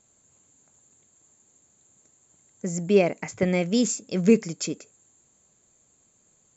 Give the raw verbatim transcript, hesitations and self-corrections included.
сбер остановись и выключить